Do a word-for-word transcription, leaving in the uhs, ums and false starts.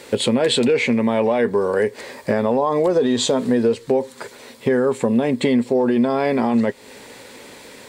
It's a nice addition to my library, and along with it he sent me this book here from nineteen forty-nine on